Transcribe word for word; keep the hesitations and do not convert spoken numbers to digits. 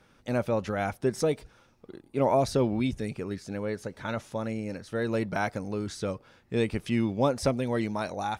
N F L draft. It's like, you know, also we think, at least anyway, it's like kind of funny and it's very laid back and loose. So like if you want something where you might laugh